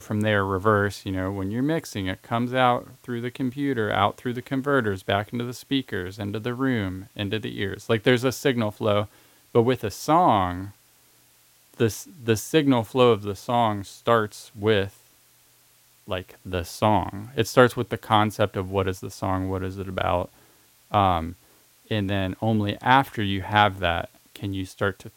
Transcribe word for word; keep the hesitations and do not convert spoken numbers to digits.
from there, reverse, you know, when you're mixing, it comes out through the computer, out through the converters, back into the speakers, into the room, into the ears. Like there's a signal flow, but with a song, this the signal flow of the song starts with like the song. It starts with the concept of what is the song, what is it about, um, and then only after you have that can you start to